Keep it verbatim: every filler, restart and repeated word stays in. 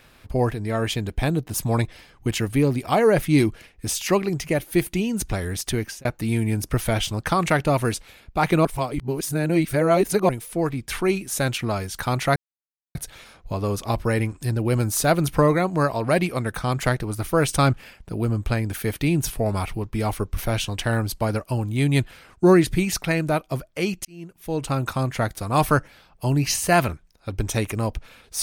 Report in the Irish Independent this morning, which revealed the I R F U is struggling to get fifteens players to accept the union's professional contract offers. Back in forty-three centralised contracts, while those operating in the women's sevens programme were already under contract. It was the first time that women playing the fifteens format would be offered professional terms by their own union. Rory's piece claimed that of eighteen full-time contracts on offer, only seven had been taken up.